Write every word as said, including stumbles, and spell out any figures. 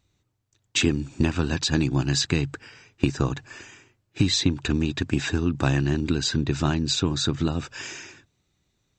Jim never lets anyone escape, he thought. He seemed to me to be filled by an endless and divine source of love.